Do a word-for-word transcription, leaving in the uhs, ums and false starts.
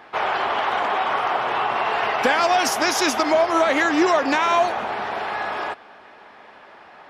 Dallas, this is the moment right here. You are now